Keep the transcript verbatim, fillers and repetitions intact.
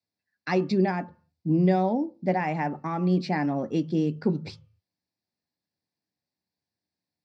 I do not know that I have omni-channel, aka